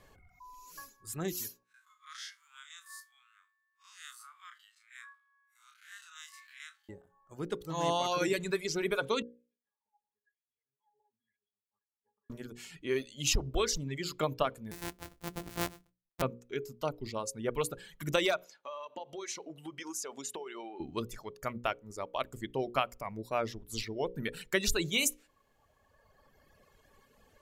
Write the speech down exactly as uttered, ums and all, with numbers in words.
Знаете... Вытоптанные покрытия... Я ненавижу, ребята, кто... Я еще больше ненавижу контактные. Это так ужасно. Я просто... Когда я э, побольше углубился в историю вот этих вот контактных зоопарков и то, как там ухаживают за животными... Конечно, есть...